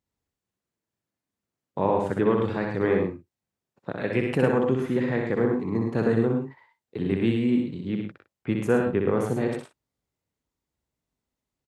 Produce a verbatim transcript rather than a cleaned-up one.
اه، فدي برضو حاجة كمان. غير كده برضو في حاجة كمان، إن أنت دايما اللي بيجي يجيب بيتزا بيبقى مثلا